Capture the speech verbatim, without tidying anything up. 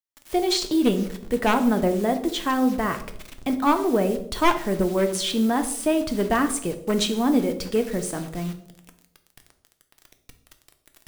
Finished eating, the godmother led the child back, and on the way taught her the words she must say to the basket when she wanted it to give her something.